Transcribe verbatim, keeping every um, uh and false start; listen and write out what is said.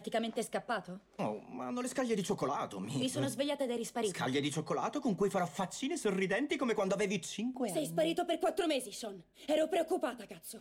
praticamente scappato? Oh, ma hanno le scaglie di cioccolato, mi... Mi sono svegliata ed eri sparito. Scaglie di cioccolato con cui farò faccine sorridenti come quando avevi cinque anni. Sei sparito per quattro mesi, Sean. Ero preoccupata, cazzo.